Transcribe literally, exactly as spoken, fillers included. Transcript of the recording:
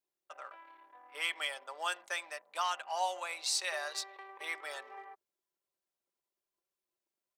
Amen. The one thing that God always says, amen,